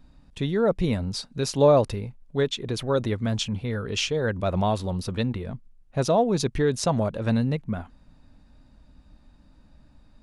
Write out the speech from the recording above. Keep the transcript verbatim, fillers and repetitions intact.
To Europeans, this loyalty, which it is worthy of mention here is shared by the Muslims of India, has always appeared somewhat of an enigma.